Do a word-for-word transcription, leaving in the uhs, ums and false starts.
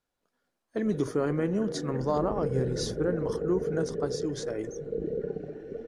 Almi d-ufiɣ iman-iw ttnemḍareɣ gar yisefra n Mexluf n At Qasi Usɛid.